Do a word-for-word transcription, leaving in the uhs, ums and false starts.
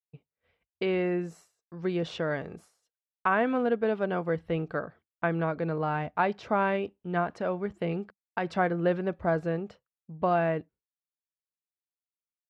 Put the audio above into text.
is reassurance. I'm a little bit of an overthinker. I'm not going to lie. I try not to overthink. I try to live in the present, but